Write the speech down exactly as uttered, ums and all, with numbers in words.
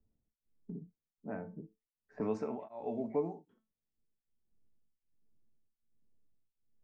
É, se você, o, o, quando